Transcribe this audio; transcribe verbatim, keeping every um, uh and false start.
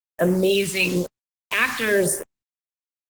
amazing actors